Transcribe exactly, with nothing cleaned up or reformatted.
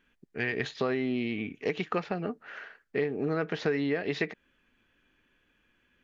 eh, estoy X cosa, ¿no? En una pesadilla y sé